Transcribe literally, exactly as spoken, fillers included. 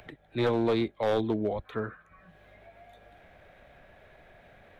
nearly all the water.